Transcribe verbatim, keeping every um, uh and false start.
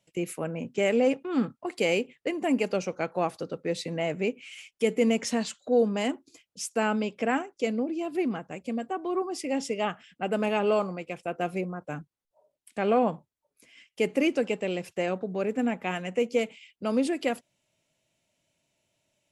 η φωνή και λέει «Οκ, okay, δεν ήταν και τόσο κακό αυτό το οποίο συνέβη» και την εξασκούμε στα μικρά καινούρια βήματα και μετά μπορούμε σιγά σιγά να τα μεγαλώνουμε και αυτά τα βήματα. Καλό. Και τρίτο και τελευταίο που μπορείτε να κάνετε και νομίζω και αυτό